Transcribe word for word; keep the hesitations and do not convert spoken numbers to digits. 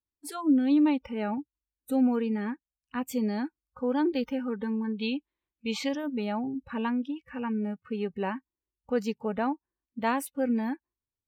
गुजौ नै मायथाइयाव, जम'रिनआ आचेनो खौरां दैथायहरदोंमोन दि बिसोरो बेयाव फालांगि खालामनो फैयोब्ला कझिक'डआव डाचफोरनो